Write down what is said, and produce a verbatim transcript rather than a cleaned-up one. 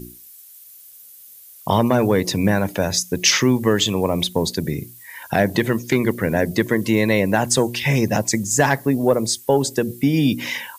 on my way to manifest the true version of what I'm supposed to be. I have different fingerprint. I have different D N A, and that's okay. That's exactly what I'm supposed to be.